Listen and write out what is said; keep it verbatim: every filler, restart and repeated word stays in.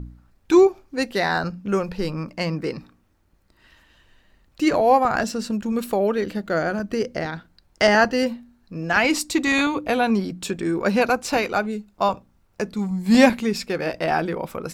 Du vil gerne låne penge af en ven. De overvejelser, som du med fordel kan gøre dig, det er, er det nice to do eller need to do? Og her der taler vi om, at du virkelig skal være ærlig over for dig.